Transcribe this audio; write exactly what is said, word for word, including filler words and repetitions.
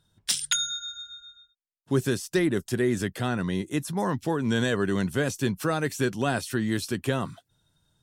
With the state of today's economy, it's more important than ever to invest in products that last for years to come.